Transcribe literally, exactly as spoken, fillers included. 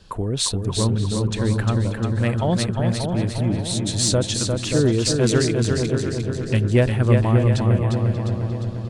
Chorus of the Roman military conduct may also be of use to such of the curious as are ignorant, and yet have a mind.